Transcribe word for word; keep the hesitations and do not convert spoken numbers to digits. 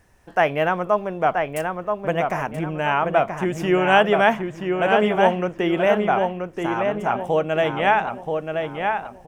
แต่งเนี่ยนะมันต้องเป็นแบบแต่งเนี่ยนะมันต้องบรรยากาศริมน้ำแบบชิลๆนะดีไหมแล้วก็มีวงดนตรีเล่นแบบวงดนตรีเล่นสามคนอะไรอย่างเงี้ยสามคนอะไรอย่างเงี้ย